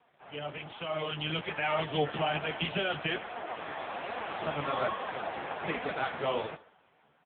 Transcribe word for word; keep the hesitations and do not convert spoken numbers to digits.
Yeah, I think so. And you look at their overall play, they deserved it. Some of them picked at that goal.